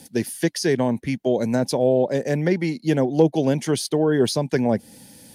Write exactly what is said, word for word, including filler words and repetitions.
they fixate on people, and that's all. And maybe, you know, local interest story or something like